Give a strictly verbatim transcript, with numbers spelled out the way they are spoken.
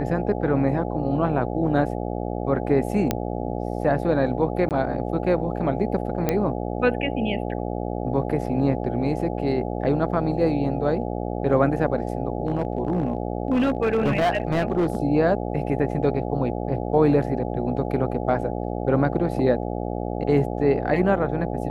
interesante, pero me deja como unas lagunas, porque sí, se suena el bosque, ma- fue que bosque maldito, fue que me dijo, Bosque siniestro. bosque siniestro, y me dice que hay una familia viviendo ahí, pero van desapareciendo uno por uno. Uno por Pero uno, me da, me da exacto. curiosidad, es que está diciendo que es como spoiler si le pregunto qué es lo que pasa, pero me da curiosidad, este, ¿hay una razón específica